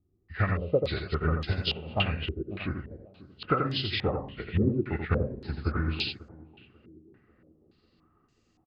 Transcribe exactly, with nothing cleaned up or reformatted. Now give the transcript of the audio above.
become a subject of intense scientific truth. Studies have shown that musical training can produce